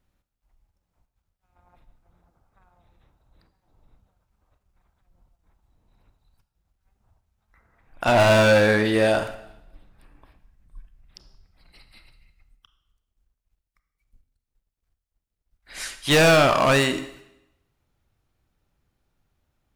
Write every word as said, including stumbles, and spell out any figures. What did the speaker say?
Oh, yeah. Yeah, I